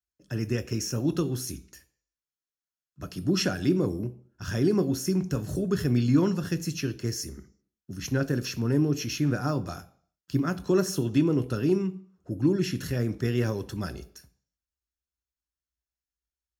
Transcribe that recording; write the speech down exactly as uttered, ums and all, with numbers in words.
על ידי הקיסרות הרוסית. בכיבוש האלים ההוא, החיילים הרוסים טבחו בכמיליון וחצי צ'רקסים, ובשנת אלף שמונה מאות שישים וארבע, כמעט כל השורדים הנותרים הוגלו לשטחי האימפריה העות'מאנית.